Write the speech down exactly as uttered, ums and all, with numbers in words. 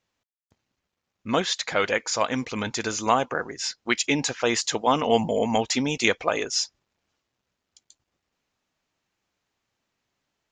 Most codecs are implemented as libraries, which interface to one or more multimedia players.